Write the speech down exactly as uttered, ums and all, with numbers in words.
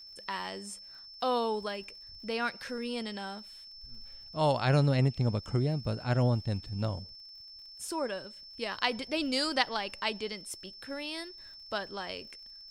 as, oh, like, they aren't Korean enough. Oh, I don't know anything about Korean, but I don't want them to know. Sort of, yeah. I d- they knew that, like, I didn't speak Korean, but, like,